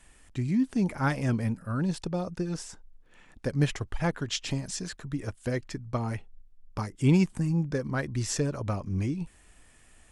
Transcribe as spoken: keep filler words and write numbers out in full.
Do you think I am in earnest about this? That Mister Packard's chances could be affected by, by anything that might be said about me?